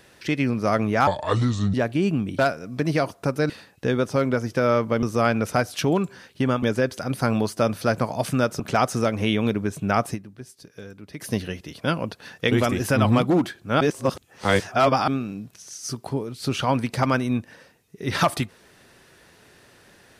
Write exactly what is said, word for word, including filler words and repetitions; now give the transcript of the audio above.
bestätigen und sagen, ja, ja, alle sind ja gegen mich. Da bin ich auch tatsächlich der Überzeugung, dass ich da bei mir sein. Das heißt schon, jemand mir selbst anfangen muss, dann vielleicht noch offener zu klar zu sagen, hey Junge, du bist ein Nazi, du bist, äh, du tickst nicht richtig, ne? Und irgendwann richtig. Ist dann mhm. auch mal gut, ne? Ist doch, aber um, zu, zu schauen, wie kann man ihn auf die